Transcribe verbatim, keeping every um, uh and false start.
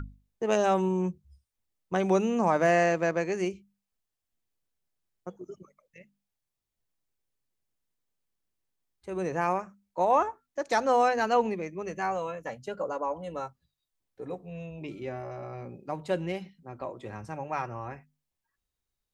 Thế bây giờ um, mày muốn hỏi về về về cái gì? Tao tự dưng hỏi cậu thế. Chơi môn thể thao á? Có, chắc chắn rồi, đàn ông thì phải môn thể thao rồi. Rảnh trước cậu đá bóng nhưng mà từ lúc bị ờ, đau chân ấy là cậu chuyển hẳn sang bóng bàn rồi.